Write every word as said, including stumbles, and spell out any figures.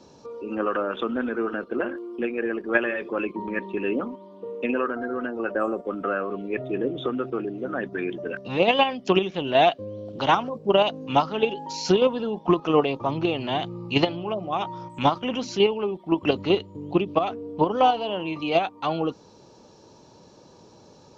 எங்களோட சொந்த நிறுவனத்துல இளைஞர்களுக்கு வேலை வாய்ப்பு அளிக்கும் முயற்சியிலையும் எங்களோட நிறுவனங்களை டெவலப் பண்ற ஒரு முயற்சியிலையும் சொந்த தொழில நான் இப்ப இருக்கிறேன். வேளாண் தொழில்கள்ல கிராமப்புற மகளிர் சுய உதவி குழுக்களுடைய பங்கு என்ன? இதன் மூலமா மகளிர் சுய உதவி குழுக்களுக்கு குறிப்பா பொருளாதார ரீதியா அவங்களுக்கு